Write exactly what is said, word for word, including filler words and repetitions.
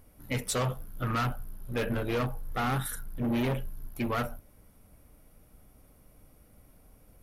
Eto, yma, ddefnyddio, bach, yn wir, diwadd.